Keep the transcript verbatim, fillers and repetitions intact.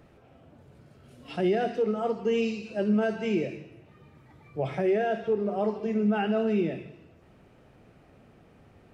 حياة الأرض المادية وحياة الأرض المعنوية